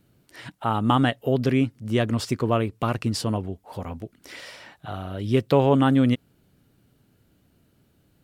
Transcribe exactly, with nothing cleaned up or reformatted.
a máme Audrey diagnostikovali Parkinsonovú chorobu. Je toho na ňu